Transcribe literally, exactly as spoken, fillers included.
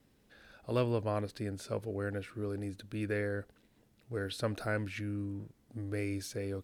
a level of honesty and self-awareness really needs to be there, where sometimes you may say,